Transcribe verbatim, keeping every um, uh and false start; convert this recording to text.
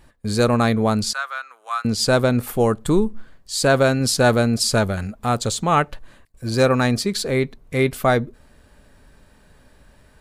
zero nine one seven one seven four two seven seven seven at sa Smart zero nine six eight eight five